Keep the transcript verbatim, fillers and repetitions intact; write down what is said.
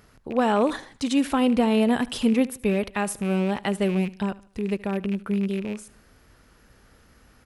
"Well, did you find Diana a kindred spirit?" asked Marilla as they went up through the garden of Green Gables.